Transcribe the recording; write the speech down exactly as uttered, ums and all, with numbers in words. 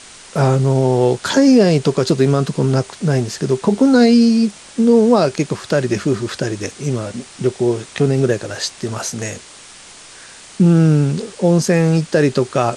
あの、海外とかちょっと今のところなく、ないんですけど、国内のは結構ふたりで、夫婦ふたりで、今旅行、去年ぐらいから知ってますね。うん、温泉行ったりとか、